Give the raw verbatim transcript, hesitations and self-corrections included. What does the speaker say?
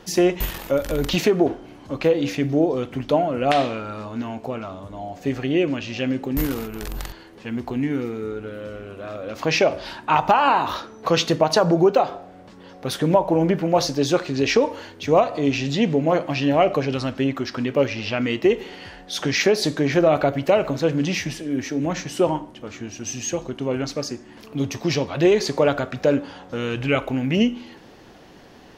C'est euh, euh, qu'il fait beau. Ok, il fait beau euh, tout le temps. Là, euh, on est en quoi là? On est en février. Moi, j'ai jamais connu, euh, le, jamais connu euh, le, la, la fraîcheur. À part quand j'étais parti à Bogota. Parce que moi, Colombie, pour moi, c'était sûr qu'il faisait chaud, tu vois. Et j'ai dit, bon, moi, en général, quand je vais dans un pays que je connais pas, que j'ai jamais été, ce que je fais, c'est que je vais dans la capitale. Comme ça, je me dis, je suis, je, au moins, je suis serein. Tu vois, je, je suis sûr que tout va bien se passer. Donc, du coup, j'ai regardé, c'est quoi la capitale euh, de la Colombie.